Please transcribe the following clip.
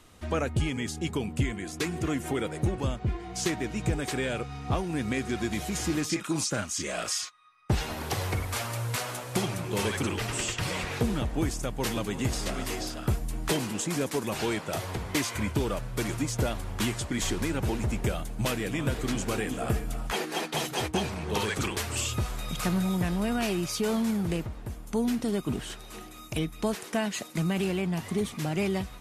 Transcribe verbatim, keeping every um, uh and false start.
Para quienes y con quienes dentro y fuera de Cuba se dedican a crear aún en medio de difíciles circunstancias. Punto de Cruz. Una apuesta por la belleza. Conducida por la poeta, escritora, periodista y exprisionera política María Elena Cruz Varela. Punto de Cruz. Estamos en una nueva edición de Punto de Cruz, el podcast de María Elena Cruz Varela,